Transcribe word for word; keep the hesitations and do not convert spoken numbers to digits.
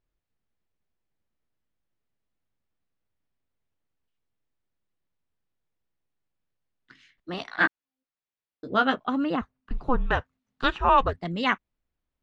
ไม่อะ หรือว่าแบบ อ้อ ไม่อยากเป็นคนแบบ ก็ชอบอะ แต่ไม่อยาก